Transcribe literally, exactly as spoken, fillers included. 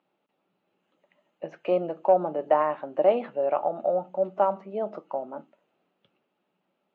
It kin de kommende dagen dreech wurde om oan kontant jild te kommen.